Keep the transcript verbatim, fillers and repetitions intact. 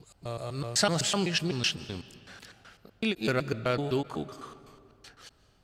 самым смешным или городок.